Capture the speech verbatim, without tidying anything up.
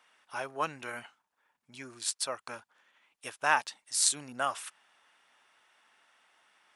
I wonder, mused Circa, if that is soon enough.